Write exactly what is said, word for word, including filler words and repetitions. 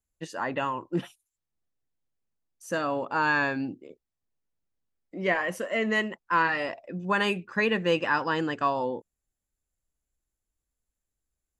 Just, I don't. So, um, yeah. So, and then, uh, when I create a vague outline, like I'll